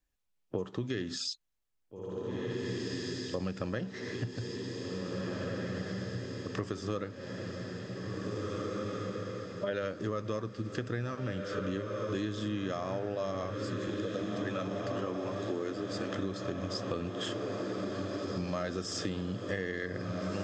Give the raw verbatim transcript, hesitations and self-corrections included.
Português. Sua mãe também? É professora? Olha, eu adoro tudo que é treinamento, sabia? Desde aula, se for treinamento de alguma coisa, eu sempre gostei bastante. Mas assim, é,